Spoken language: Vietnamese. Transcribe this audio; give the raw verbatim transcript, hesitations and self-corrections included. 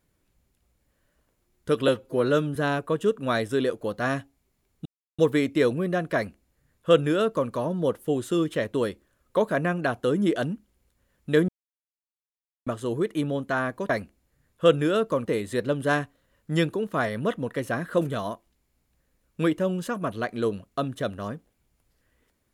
Thực lực của Lâm gia có chút ngoài dữ liệu của ta. Một vị tiểu nguyên đan cảnh, hơn nữa còn có một phù sư trẻ tuổi, có khả năng đạt tới nhị ấn. Nếu như mặc dù huyết y môn ta có cảnh, hơn nữa còn thể diệt Lâm gia, nhưng cũng phải mất một cái giá không nhỏ. Ngụy Thông sắc mặt lạnh lùng, âm trầm nói.